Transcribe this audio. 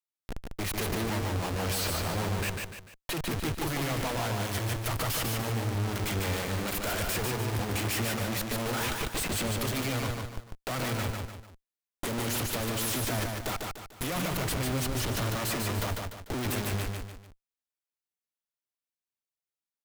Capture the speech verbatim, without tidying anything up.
Mistä ilmavalla voissaan on. Sitten pikkuhiljaa palailee sinne takaisin omiin nurkilleen ja ymmärtää, että se onkin siellä, mistä on lähtöisin. Se on tosi hieno tarina. Ja muistuttaa just sitä, että jahdataanko me joskus jotain asioita kuitenkin